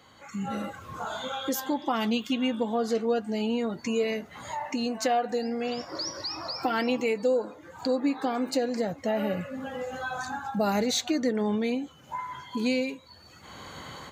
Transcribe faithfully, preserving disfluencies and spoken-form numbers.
इसको पानी की भी बहुत ज़रूरत नहीं होती है, तीन चार दिन में पानी दे दो तो भी काम चल जाता है। बारिश के दिनों में ये